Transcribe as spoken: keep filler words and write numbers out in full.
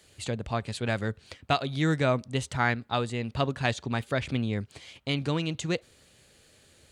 we started the podcast, whatever. About a year ago this time, I was in public high school, my freshman year. And going into it,